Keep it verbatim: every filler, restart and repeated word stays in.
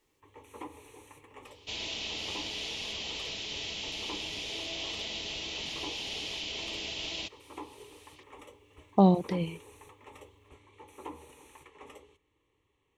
어 네.